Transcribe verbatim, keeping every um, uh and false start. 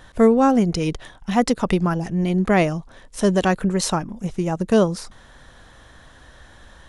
For a while indeed, I had to copy my Latin in Braille, so that I could recite with the other girls.